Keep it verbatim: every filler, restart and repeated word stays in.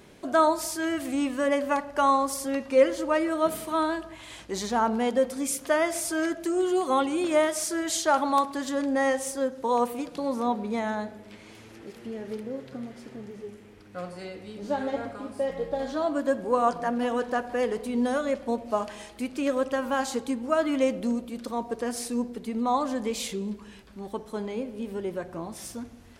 Danse, vive les vacances, quel joyeux refrain. Jamais de tristesse, toujours en liesse, charmante jeunesse, profitons-en bien. Et puis il y avait l'autre, comment c'est qu'on disait? Jamais tu pètes ta jambe de bois, ta mère t'appelle, tu ne réponds pas. Tu tires ta vache, tu bois du lait doux, tu trempes ta soupe, tu manges des choux. Vous reprenez, vive les vacances.